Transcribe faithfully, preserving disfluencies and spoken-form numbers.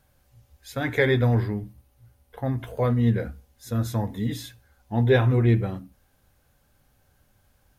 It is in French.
cinq allée d'Anjou, trente-trois mille cinq cent dix Andernos-les-Bains